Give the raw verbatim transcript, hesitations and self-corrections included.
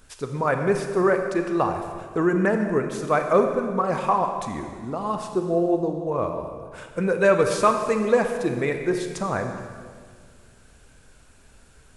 of my misdirected life, the remembrance that I opened my heart to you, last of all the world, and that there was something left in me at this time